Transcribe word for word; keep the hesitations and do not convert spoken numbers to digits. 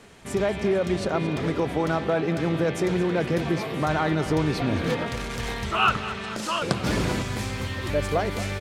Direkt hier mich am Mikrofon habe, weil in ungefähr zehn Minuten erkennt mich mein eigener Sohn nicht mehr. That's life.